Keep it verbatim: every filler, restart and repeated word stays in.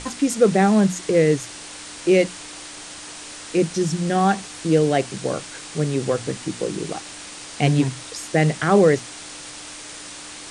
last piece of a balance is it it does not feel like work when you work with people you love and mm-hmm. you spend hours